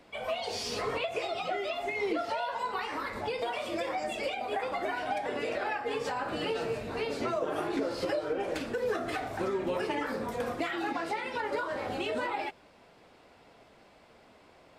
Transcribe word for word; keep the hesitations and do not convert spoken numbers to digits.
Fish! Fish! Fish! Oh my god! Get the fish! Get the fish! Get the fish! Fish! Fish! Fish!